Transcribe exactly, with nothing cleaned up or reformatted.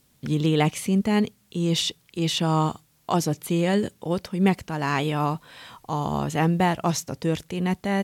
lélekszinten, és, és a, az a cél ott, hogy megtalálja az ember azt a történetet,